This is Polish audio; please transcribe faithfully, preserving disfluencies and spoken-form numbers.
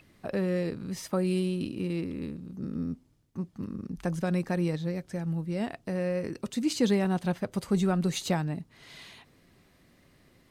w swojej tak zwanej karierze, jak to ja mówię. Oczywiście, że ja natrafia, podchodziłam do ściany.